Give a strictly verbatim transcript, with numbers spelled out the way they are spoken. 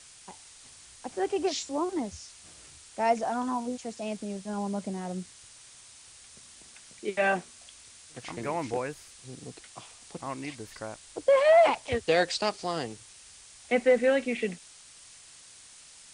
I, I feel like I get slowness. Guys, I don't know if we trust Anthony with no one looking at him. Yeah. Get I'm going, boys. Oh, I don't need this crap. What the heck? Derek, stop flying. Anthony, I feel like you should